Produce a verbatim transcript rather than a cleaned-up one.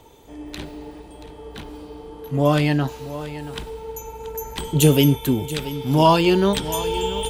Muoiono, muoiono. Gioventù, Gioventù. Muoiono, muoiono.